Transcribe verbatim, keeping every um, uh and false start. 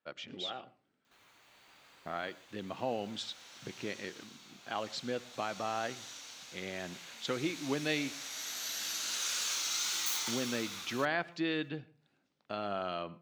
receptions. Wow. All right. Then Mahomes became Alex Smith. Bye bye. And so he when they when they drafted uh,